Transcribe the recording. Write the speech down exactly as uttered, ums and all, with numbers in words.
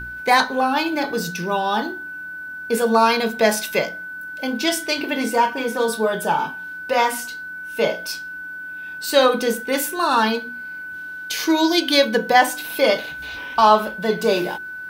that line that was drawn is a line of best fit. And just think of it exactly as those words are, best fit. So does this line truly give the best fit of the data?